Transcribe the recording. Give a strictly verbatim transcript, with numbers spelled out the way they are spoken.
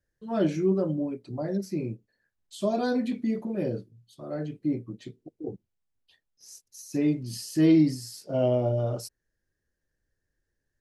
Não ajuda muito, mas assim, só horário de pico mesmo. Só horário de pico, tipo, seis, de seis, ah,